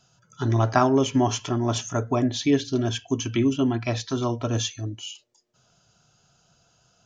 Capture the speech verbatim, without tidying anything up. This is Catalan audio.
En la taula es mostren les freqüències de nascuts vius amb aquestes alteracions.